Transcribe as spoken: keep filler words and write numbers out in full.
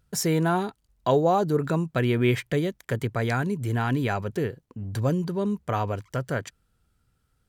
सेना औवादुर्गं पर्यवेष्टयत् कतिपयानि दिनानि यावत् द्वन्द्वं प्रावर्तत च।